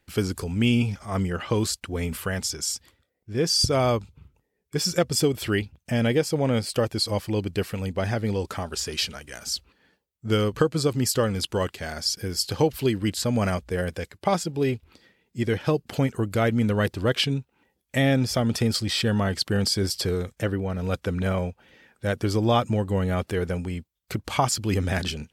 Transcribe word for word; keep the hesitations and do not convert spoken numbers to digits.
Physical Me. I'm your host, Dwayne Francis. This uh, this is episode three, and I guess I want to start this off a little bit differently by having a little conversation, I guess. The purpose of me starting this broadcast is to hopefully reach someone out there that could possibly either help point or guide me in the right direction, and simultaneously share my experiences to everyone and let them know that there's a lot more going out there than we could possibly imagine.